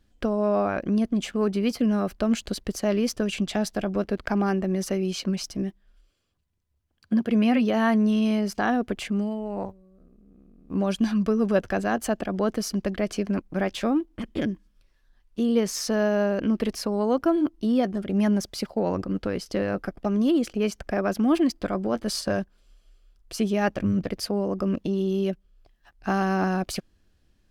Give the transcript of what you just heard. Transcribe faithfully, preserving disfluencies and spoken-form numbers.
то нет ничего удивительного в том, что специалисты очень часто работают командами с зависимостями. Например, я не знаю, почему можно было бы отказаться от работы с интегративным врачом или с нутрициологом и одновременно с психологом. То есть, как по мне, если есть такая возможность, то работа с психиатром, нутрициологом и а, психологом